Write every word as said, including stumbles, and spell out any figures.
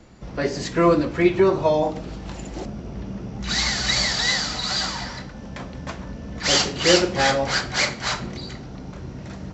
Place the screw in the pre-drilled hole. Let's secure the panel.